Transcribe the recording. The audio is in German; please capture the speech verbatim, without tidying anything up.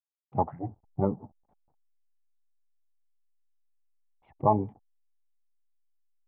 Okay. Ja, spannend.